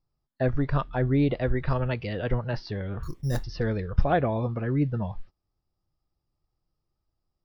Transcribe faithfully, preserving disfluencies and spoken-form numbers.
every com I read every comment I get. I don't necessarily necessarily reply to all of them, but I read them all.